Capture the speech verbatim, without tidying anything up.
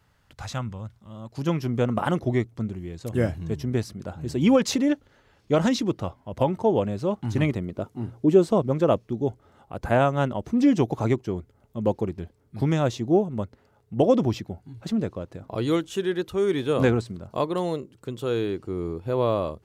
다시 한번 어, 구정 준비하는 많은 고객분들을 위해서 예. 저희 준비했습니다. 그래서 이월 칠일 열한 시부터 어, 벙커원에서 음. 진행이 됩니다. 음. 오셔서 명절 앞두고 어, 다양한 어, 품질 좋고 가격 좋은 어, 먹거리들 음. 구매하시고 한번 먹어도 보시고 음. 하시면 될 것 같아요. 아, 이월 칠일이 토요일이죠? 네, 그렇습니다. 아, 그러면 근처에 그 해와